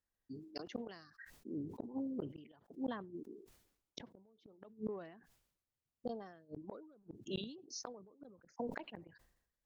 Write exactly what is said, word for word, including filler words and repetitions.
Ừm, nói chung là, ừm, cũng bởi vì là cũng làm trong cái môi trường đông người á, nên là mỗi người một ý, xong rồi mỗi người một cái phong cách làm việc.